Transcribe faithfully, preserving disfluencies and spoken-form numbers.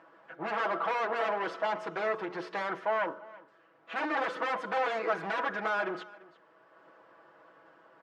We have a call, we have a responsibility to stand firm. Human responsibility is never denied in Scripture.